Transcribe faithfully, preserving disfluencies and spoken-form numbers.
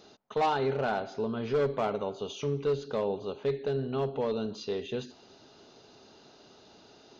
Clar i ras, la major part dels assumptes que els afecten no poden ser gestionats